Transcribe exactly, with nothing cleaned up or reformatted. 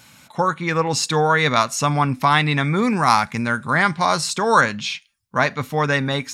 quirky little story about someone finding a moon rock in their grandpa's storage right before they make